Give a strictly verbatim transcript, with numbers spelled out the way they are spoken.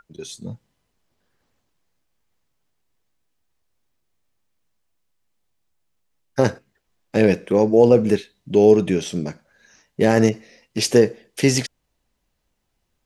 Diyorsun. Heh, evet, o bu olabilir. Doğru diyorsun bak. Yani işte fizik